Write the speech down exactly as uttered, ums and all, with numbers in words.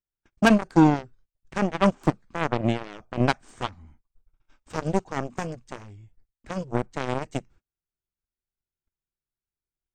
นั่นก็คือท่านจะต้องฝึกได้แบบนี้แล้วเป็นนักฟังฟังด้วยความตั้งใจทั้งหัวใจและจิต